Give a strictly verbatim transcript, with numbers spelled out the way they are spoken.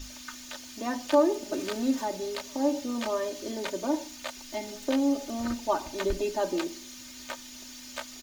Therefore, Baiyuni Hadi Hoi Tu Moi Elizabeth and Peng Ng Huat in the database.